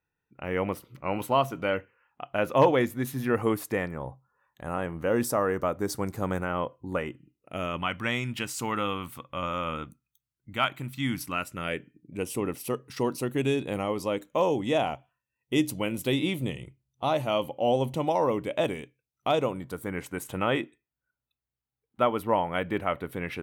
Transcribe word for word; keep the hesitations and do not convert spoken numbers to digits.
I almost, I almost lost it there. As always, this is your host, Daniel, and I am very sorry about this one coming out late. Uh, my brain just sort of uh, got confused last night, just sort of cir- short-circuited, and I was like, oh yeah, it's Wednesday evening. I have all of tomorrow to edit. I don't need to finish this tonight. That was wrong. I did have to finish it